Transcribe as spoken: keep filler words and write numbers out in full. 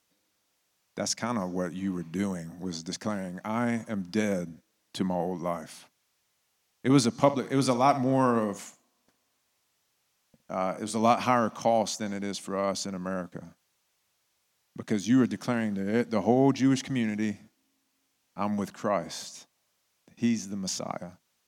That's kind of what you were doing, was declaring, I am dead to my old life. It was a public, it was a lot more of, uh, it was a lot higher cost than it is for us in America. Because you were declaring to the whole Jewish community, I'm with Christ. He's the Messiah.